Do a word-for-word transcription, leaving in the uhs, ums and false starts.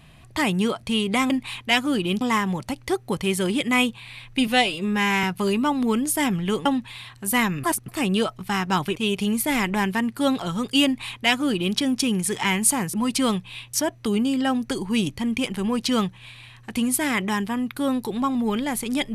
Thải nhựa thì đang đã gửi đến là một thách thức của thế giới hiện nay. Vì vậy mà với mong muốn giảm lượng không, giảm thải nhựa và bảo vệ thì thính giả Đoàn Văn Cương ở Hưng Yên đã gửi đến chương trình dự án sản xuất môi trường xuất túi ni lông tự hủy thân thiện với môi trường. Thính giả Đoàn Văn Cương cũng mong muốn là sẽ nhận